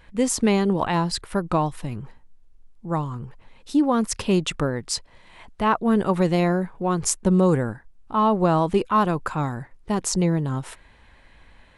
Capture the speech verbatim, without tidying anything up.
This man will ask for golfing. Wrong. He wants cage birds. That one over there wants the motor. Ah, well, the auto car. That's near enough.